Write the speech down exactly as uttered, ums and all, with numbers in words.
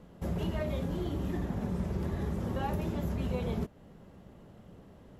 Bigger than me. The garbage was bigger than me.